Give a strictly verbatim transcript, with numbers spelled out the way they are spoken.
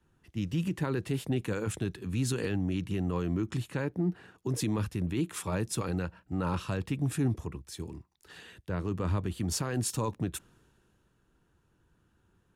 Die digitale Technik eröffnet visuellen Medien neue Möglichkeiten und sie macht den Weg frei zu einer nachhaltigen Filmproduktion. Darüber habe ich im Science Talk mit